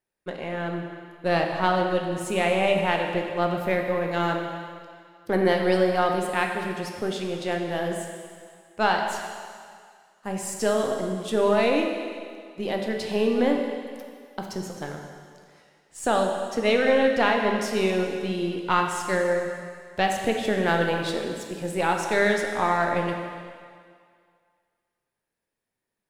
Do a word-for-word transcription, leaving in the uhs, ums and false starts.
and that Hollywood and the C I A had a big love affair going on, and that really all these actors were just pushing agendas. But I still enjoy the entertainment of Tinseltown. So today we're going to dive into the Oscar Best Picture nominations, because the Oscars are an